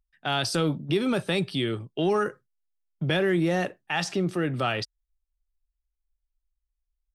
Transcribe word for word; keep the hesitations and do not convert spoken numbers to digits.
Uh, so give him a thank you, or better yet, ask him for advice.